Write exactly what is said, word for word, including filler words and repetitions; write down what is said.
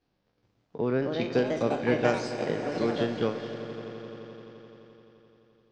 Oran chicken, paprika, and Rogan Josh.